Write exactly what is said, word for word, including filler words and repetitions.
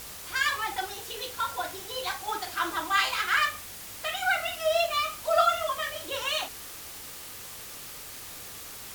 ถ้ามันจะมีชีวิตครอบครัวที่ดีแล้วกูจะทำทำไมล่ะฮะ